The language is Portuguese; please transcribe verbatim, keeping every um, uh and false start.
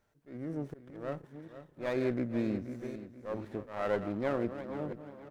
Fez isso, não sei o que lá. E aí ele diz, o cara diz, não, então,